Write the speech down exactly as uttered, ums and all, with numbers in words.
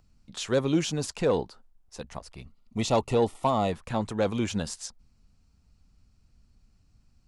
Each revolutionist killed, said Trotsky. We shall kill five counter-revolutionists.